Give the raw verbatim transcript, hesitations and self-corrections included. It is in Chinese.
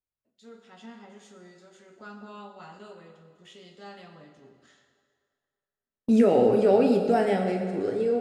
就是爬山还是属于就是观光玩乐为主，不是以锻炼为主。有有以锻炼为主的，因为